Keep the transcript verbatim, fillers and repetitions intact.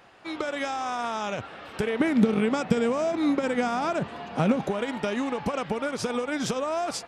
Bombergar, tremendo remate de Bombergar a los cuarenta y uno para poner San Lorenzo dos.